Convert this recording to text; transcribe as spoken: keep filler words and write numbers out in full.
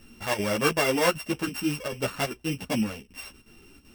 however, by large differences of the income rates.